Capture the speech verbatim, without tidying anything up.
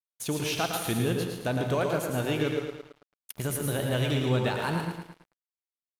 stattfindet, dann bedeutet das in der Regel, ist das in der Regel nur der An